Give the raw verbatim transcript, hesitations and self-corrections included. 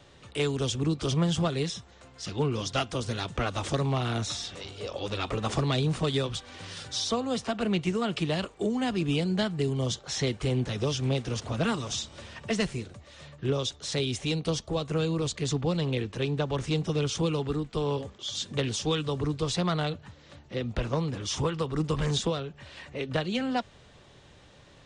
euros brutos mensuales, según los datos de la plataforma eh, o de la plataforma InfoJobs. Solo está permitido alquilar una vivienda de unos setenta y dos metros cuadrados. Es decir, los seiscientos cuatro euros que suponen el treinta por ciento del suelo bruto, del sueldo bruto semanal, eh, perdón, del sueldo bruto mensual, eh, darían la